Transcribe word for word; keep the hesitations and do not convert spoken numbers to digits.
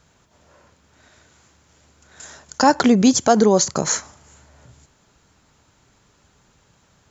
как любить подростков